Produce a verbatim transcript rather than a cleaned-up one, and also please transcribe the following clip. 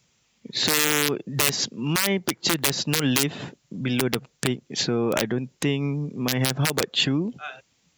So there's my picture. There's no leaf below the pig, so I don't think mine have. How about you?